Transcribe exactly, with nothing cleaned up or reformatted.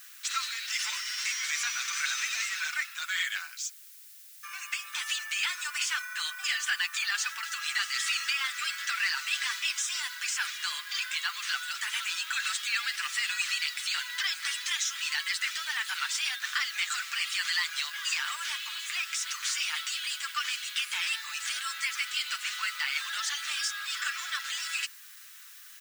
Stock en Tifón, en Bezana, Torrelavega y en la recta de Eras. Venta fin de año Besauto. Ya están aquí las oportunidades fin de año en Torrelavega en SEAT Besauto. Liquidamos la flota de vehículos kilómetro cero y dirección. treinta y tres unidades de toda la gama SEAT al mejor precio del año. Y ahora con Flex, tu SEAT híbrido con etiqueta Eco y cero desde ciento cincuenta euros al mes y con una Play